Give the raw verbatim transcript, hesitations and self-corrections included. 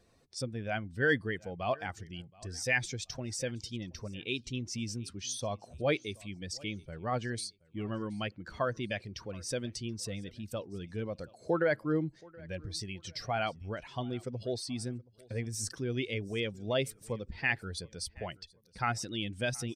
Something that I'm very grateful about after the disastrous twenty seventeen and twenty eighteen seasons, which saw quite a few missed games by Rodgers. You'll remember Mike McCarthy back in twenty seventeen saying that he felt really good about their quarterback room, and then proceeding to trot out Brett Hundley for the whole season. I think this is clearly a way of life for the Packers at this point, constantly investing